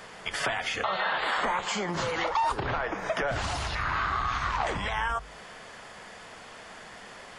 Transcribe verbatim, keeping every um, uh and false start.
Faction. Faction, baby. My God.